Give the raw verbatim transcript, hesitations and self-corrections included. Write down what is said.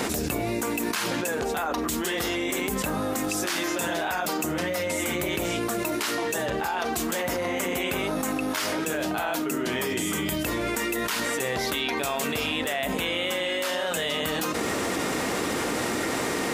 better operate. Say you better operate. Better operate. Better operate. Said she gon' need that healing.